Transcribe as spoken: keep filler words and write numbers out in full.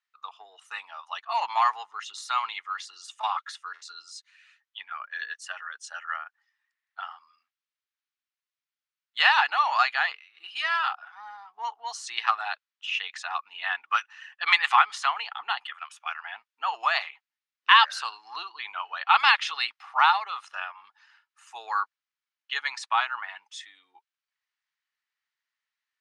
the whole thing of like, oh, Marvel versus Sony versus Fox versus, you know, et cetera, et cetera. Um, yeah, no, like I, yeah, uh, we'll we'll see how that shakes out in the end. But I mean, if I'm Sony, I'm not giving them Spider-Man. No way. Yeah. Absolutely no way. I'm actually proud of them for giving Spider-Man to